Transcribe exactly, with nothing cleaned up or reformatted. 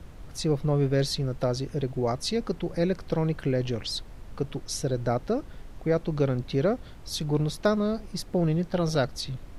в нови версии на тази регулация, като Electronic Ledgers, като средата, която гарантира сигурността на изпълнени транзакции.